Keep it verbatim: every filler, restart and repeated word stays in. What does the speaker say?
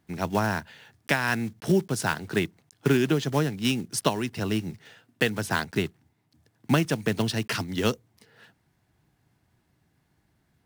ครับว่าการพูดภาษาอังกฤษหรือโดยเฉพาะอย่างยิ่ง storytelling เป็นภาษาอังกฤษไม่จำเป็นต้องใช้คำเยอะ